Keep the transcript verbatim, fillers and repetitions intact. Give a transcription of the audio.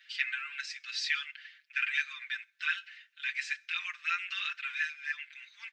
genera una situación de riesgo ambiental, la que se está abordando a través de un conjunto